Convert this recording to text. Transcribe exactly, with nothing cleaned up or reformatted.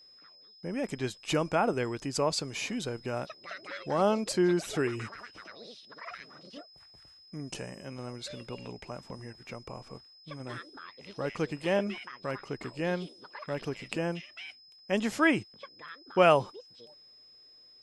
Maybe I could just jump out of there with these awesome shoes I've got. One, two, three. Okay, and then I'm just going to build a little platform here to jump off of. I'm going to right-click again, right-click again, right-click again, and you're free! Well,